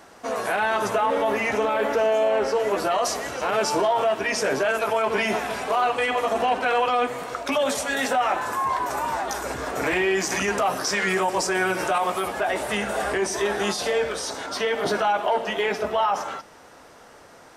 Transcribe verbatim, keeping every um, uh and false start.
Ja, we staan van hier vanuit uh, Zongersels. En dat is Laura Driessen. Zijn er nog mooi op drie. Waarom iemand nog gepakt en dan wordt een close finish daar. Race drieëntachtig zien we hier ondersteunen. De dame nummer vijftien is in die Schepers. Schepers zit daar op die eerste plaats.